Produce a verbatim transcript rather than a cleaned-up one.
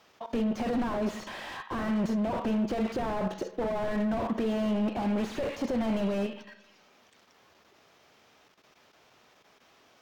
being tyrannised and not being jib-jabbed or not being um, restricted in any way.